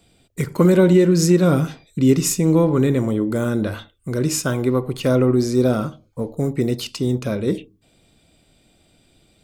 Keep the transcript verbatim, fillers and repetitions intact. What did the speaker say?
Ekkomero ly'e Luzira lye lisinga obunene mu Uganda nga lisangibwa ku kyalo Luzira okumpi ne Kitintale